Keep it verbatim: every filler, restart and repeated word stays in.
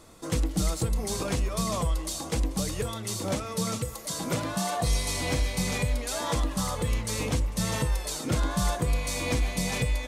ناسك وضيعني ضيعني في هواك.